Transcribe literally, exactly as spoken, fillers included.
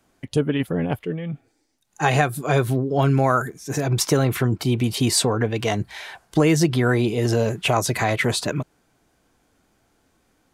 activity for an afternoon. I have I have one more. I'm stealing from D B T sort of again. Blaise Aguirre is a child psychiatrist at